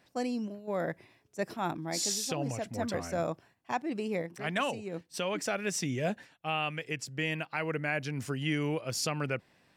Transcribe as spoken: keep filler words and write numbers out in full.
plenty more to come, right? Because it's so only much September, more time. So happy to be here. Great I know. To see you. So excited to see you. Um, it's been, I would imagine for you, a summer that